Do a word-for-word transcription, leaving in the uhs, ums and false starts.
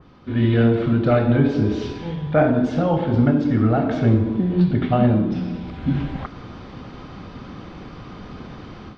For the, uh, for the diagnosis, mm. that in itself is immensely relaxing mm. to the client. Mm.